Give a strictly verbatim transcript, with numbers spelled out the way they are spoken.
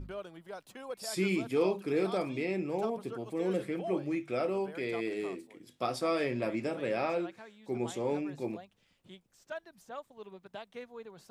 Sí, yo creo también, ¿no? Te puedo poner un ejemplo muy claro que pasa en la vida real, como son, como